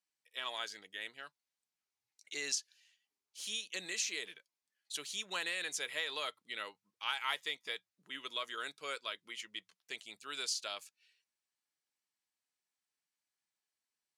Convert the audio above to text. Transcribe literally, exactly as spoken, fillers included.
analyzing the game here, is he initiated it. So he went in and said, hey, look, you know, I, I think that we would love your input. Like, we should be thinking through this stuff.